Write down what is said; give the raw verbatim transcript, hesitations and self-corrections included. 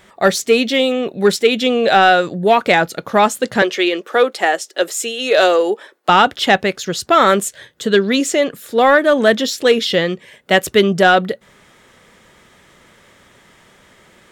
are staging, were staging uh, walkouts across the country in protest of C E O Bob Chapek's response to the recent Florida legislation that's been dubbed